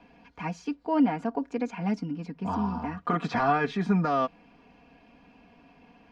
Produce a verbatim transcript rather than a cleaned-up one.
다 씻고 나서 꼭지를 잘라주는 게 좋겠습니다. 아, 그렇게 잘 씻은 다음